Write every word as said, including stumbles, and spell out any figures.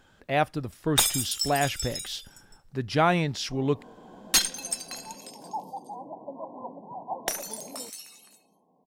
After the first two splash picks, the Giants were looking